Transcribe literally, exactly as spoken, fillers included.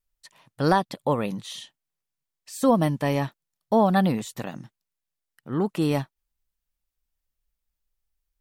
Blood Orange. Suomentaja Oona Nyström. Lukija